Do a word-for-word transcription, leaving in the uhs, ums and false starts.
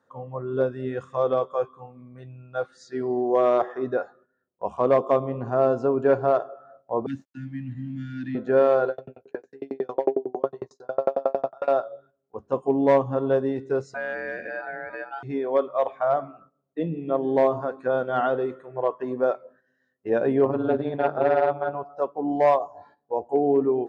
الذي خلقكم من نفس واحدة وخلق منها زوجها وبث منهما رجالا كثيرا ونساء واتقوا الله الذي تساءلون به والأرحام إن الله كان عليكم رقيبا. يا أيها الذين آمنوا اتقوا الله وقولوا